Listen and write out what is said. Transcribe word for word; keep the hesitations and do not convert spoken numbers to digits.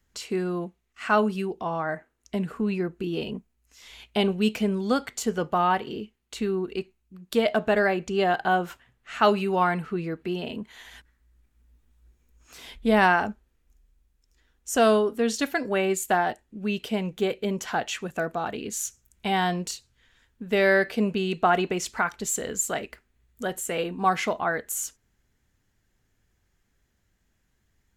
to how you are and who you're being. And we can look to the body to get a better idea of how you are and who you're being. Yeah. So there's different ways that we can get in touch with our bodies. And there can be body-based practices like, let's say, martial arts.